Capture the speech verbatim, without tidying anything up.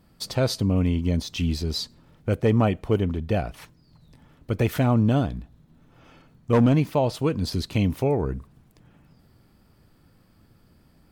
testimony against Jesus that they might put him to death. But they found none, though many false witnesses came forward.